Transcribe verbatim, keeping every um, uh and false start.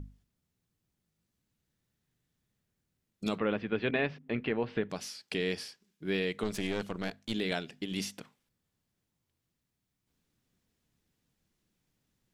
No, pero la situación es en que vos sepas que es de conseguido de forma ilegal, ilícito.